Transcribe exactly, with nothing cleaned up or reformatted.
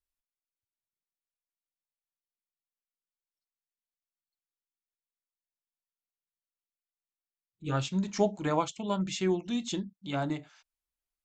Ya şimdi çok revaçta olan bir şey olduğu için yani